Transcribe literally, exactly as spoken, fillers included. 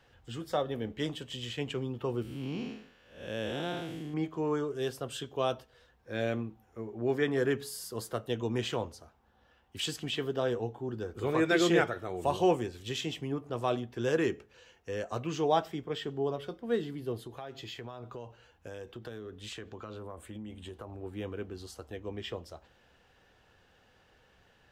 wrzuca, nie wiem, pięcio czy dziesięciominutowy filmiku jest na przykład um, łowienie ryb z ostatniego miesiąca. I wszystkim się wydaje, o kurde, to jednego dnia tak nałowił. Fachowiec w dziesięć minut nawalił tyle ryb. A dużo łatwiej proszę było na przykład powiedzieć widzom, słuchajcie, siemanko, tutaj dzisiaj pokażę wam filmik, gdzie tam łowiłem ryby z ostatniego miesiąca.